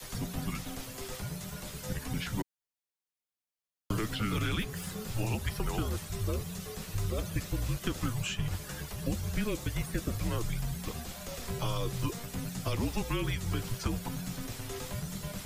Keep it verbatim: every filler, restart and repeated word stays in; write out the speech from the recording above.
Relikt? Mohol by som ťa zastať? Vlastne som do ťa prerušil. Odpila päťdesiata druhá minúta. A, a rozobrali sme tu celkom